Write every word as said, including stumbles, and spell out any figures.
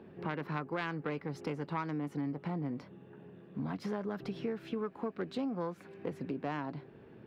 part of how Groundbreaker stays autonomous and independent. Much as I'd love to hear fewer corporate jingles, this would be bad.